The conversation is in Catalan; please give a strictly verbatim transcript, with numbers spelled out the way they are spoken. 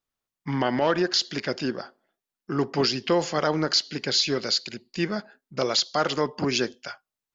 Memòria explicativa: l'opositor farà una explicació descriptiva de les parts del projecte.